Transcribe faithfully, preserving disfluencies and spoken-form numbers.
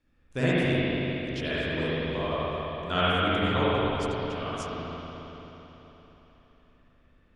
Thank you, ejaculated Bob. Not if we can help it, Mister Johnson.